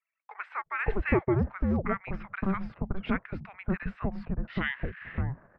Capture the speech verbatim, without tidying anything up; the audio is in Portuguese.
começar a aparecer algumas coisas pra mim sobre esse assunto, já que eu estou me interessando sobre. Sim, sim.